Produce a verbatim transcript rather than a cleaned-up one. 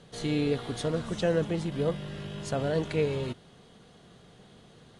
Si solo escucharon al principio, sabrán que